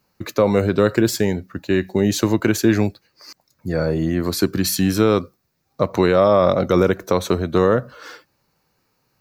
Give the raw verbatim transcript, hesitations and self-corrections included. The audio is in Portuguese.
que está ao meu redor crescendo, porque com isso eu vou crescer junto. E aí você precisa apoiar a galera que está ao seu redor